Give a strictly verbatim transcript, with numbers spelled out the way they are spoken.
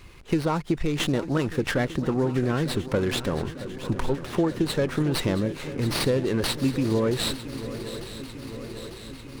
His occupation at length attracted the roving eyes of Featherstone, who poked forth his head from his hammock and said in a sleepy voice,